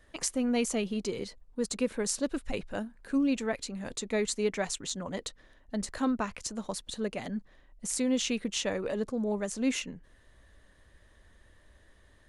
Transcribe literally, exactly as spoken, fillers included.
Next thing they say he did was to give her a slip of paper, coolly directing her to go to the address written on it, and to come back to the hospital again as soon as she could show a little more resolution.